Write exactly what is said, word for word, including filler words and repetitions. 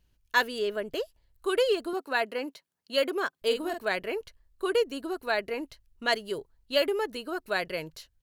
అవి ఏవంటే కుడి ఎగువ క్వాడ్రంట్, ఎడమ ఎగువ క్వాడ్రంట్, కుడి దిగువ క్వాడ్రంట్ మరియు ఎడమ దిగువ క్వాడ్రంట్.